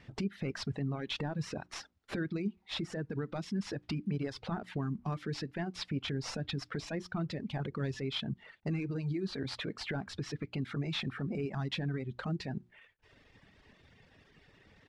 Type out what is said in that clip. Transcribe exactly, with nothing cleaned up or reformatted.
deepfakes within large datasets. Thirdly, she said the robustness of Deep Media's platform offers advanced features such as precise content categorization, enabling users to extract specific information from A I-generated content.